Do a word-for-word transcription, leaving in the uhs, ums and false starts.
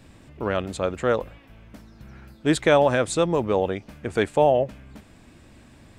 around inside the trailer. These cattle have some mobility. If they fall,